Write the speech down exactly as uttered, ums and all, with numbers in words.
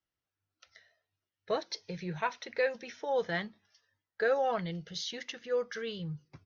But if you have to go before then, go on in pursuit of your dream.